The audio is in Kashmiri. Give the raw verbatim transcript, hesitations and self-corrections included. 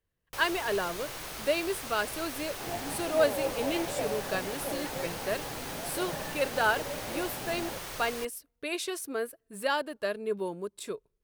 امہِ علاوٕ دٔیمِس باسیٚو زِ سُہ روزِ اِننٛگ شروٗع کرنہٕ سۭتۍ بہتر سُہ کِردار یُس تٔمۍ پننِس پیشس منٛز زیادٕ تر نِبومُت چھُ۔